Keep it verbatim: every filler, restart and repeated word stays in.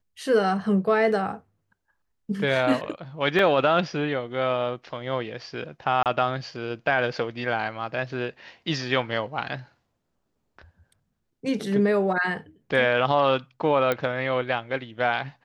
是的，很乖的。对啊，我我记得我当时有个朋友也是，他当时带了手机来嘛，但是一直就没有玩。一直没有玩。对，然后过了可能有两个礼拜，